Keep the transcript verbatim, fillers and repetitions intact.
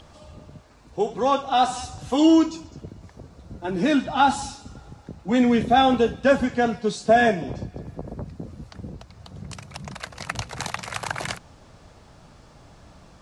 who brought us food and held us when we found it difficult to stand.